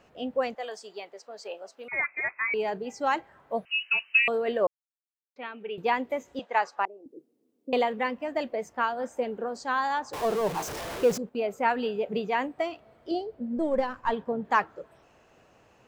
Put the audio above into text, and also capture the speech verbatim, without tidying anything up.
en cuenta los siguientes consejos. Primero, la claridad visual o todo el ojo sean brillantes y transparentes. Que las branquias del pescado estén rosadas o rojas, que su piel sea brillante y dura al contacto.